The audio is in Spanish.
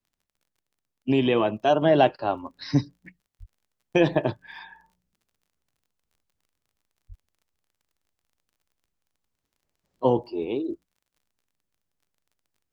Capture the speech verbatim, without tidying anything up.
Ni levantarme de la cama. Ok.